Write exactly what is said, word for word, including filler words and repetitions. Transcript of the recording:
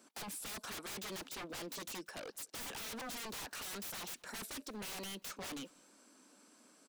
and full coverage in up to one to two coats. Visit olive and jane dot com slash perfect manny twenty.